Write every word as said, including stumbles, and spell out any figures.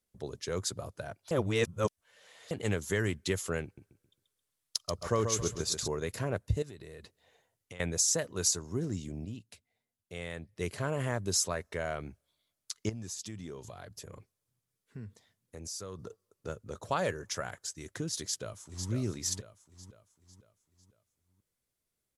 couple of jokes about that. Yeah, we had in a very different approach, approach with this tour. They kind of pivoted, and the set lists are really unique, and they kind of have this like um, in the studio vibe to them. Hmm. And so the, the the quieter tracks, the acoustic stuff, really stuff, stuff, stuff, stuff, stuff.